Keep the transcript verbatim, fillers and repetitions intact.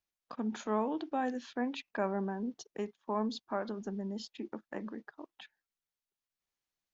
Controlled by the French government, it forms part of the Ministry of Agriculture.